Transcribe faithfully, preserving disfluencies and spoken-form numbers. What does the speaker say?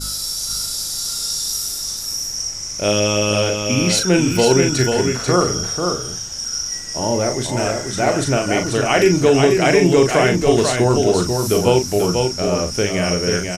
Uh, Eastman, Eastman voted to voted concur. To concur. Oh, that was oh, not that was, that was not made clear. I didn't go look. I didn't go try and pull a scoreboard, the vote board uh, thing out of there.